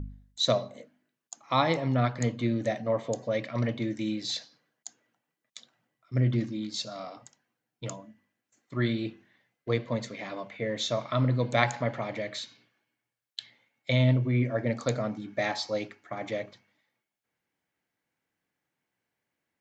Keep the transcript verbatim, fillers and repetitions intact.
So I am not going to do that Norfolk Lake. I'm going to do these. I'm going to do these, uh, you know, three waypoints we have up here. So I'm going to go back to my projects, and we are going to click on the Bass Lake project.